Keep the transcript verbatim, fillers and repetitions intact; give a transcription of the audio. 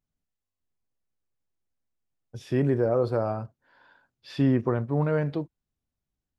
Sí, literal, o sea, si por ejemplo un evento